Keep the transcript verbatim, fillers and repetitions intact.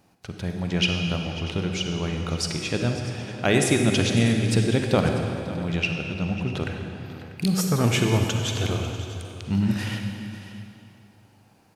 tutaj Młodzieżowym Domu Kultury przy Łajienkowskiej siedem, a jest jednocześnie wicedyrektorem Młodzieżowego Domu Kultury. No, staram się łączyć te role. Mhm.